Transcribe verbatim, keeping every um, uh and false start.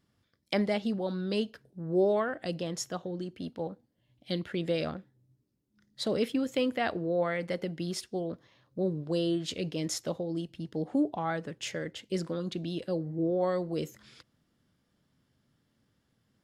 and that he will make war against the holy people and prevail. So if you think that war that the beast will will wage against the holy people, who are the church, is going to be a war with